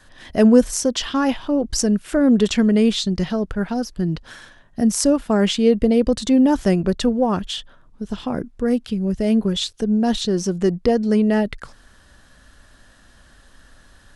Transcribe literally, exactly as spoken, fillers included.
and with such high hopes and firm determination to help her husband, and so far she had been able to do nothing but to watch, with a heart breaking with anguish, the meshes of the deadly net